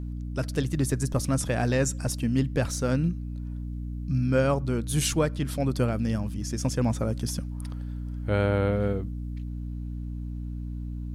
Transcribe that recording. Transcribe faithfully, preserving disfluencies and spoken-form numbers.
la totalité de ces dix personnes-là seraient à l'aise à ce que mille personnes meurent de, du choix qu'ils font de te ramener en vie? C'est essentiellement ça la question. Euh...